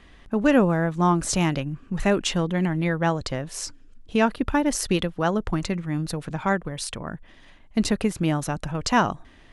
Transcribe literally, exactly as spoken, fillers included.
A widower of long standing, without children or near relatives, he occupied a suite of well-appointed rooms over the hardware store and took his meals at the hotel.